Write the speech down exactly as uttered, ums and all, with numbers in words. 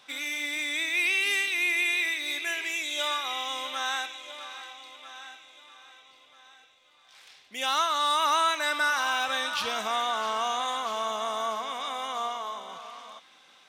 نمی آمد میان معرکه ها